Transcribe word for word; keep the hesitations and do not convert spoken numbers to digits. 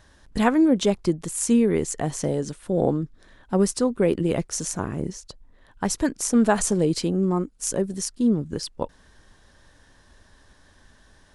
But having rejected the serious essay as a form, I was still greatly exercised. I spent some vacillating months over the scheme of this book.